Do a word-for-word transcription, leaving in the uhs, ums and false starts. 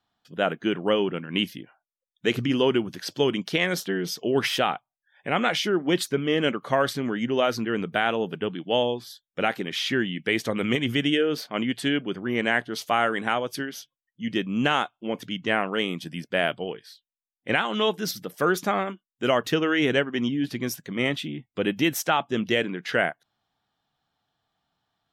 without a good road underneath you. They could be loaded with exploding canisters or shot. And I'm not sure which the men under Carson were utilizing during the Battle of Adobe Walls, but I can assure you, based on the many videos on YouTube with reenactors firing howitzers, you did not want to be downrange of these bad boys. And I don't know if this was the first time that artillery had ever been used against the Comanche, but it did stop them dead in their tracks.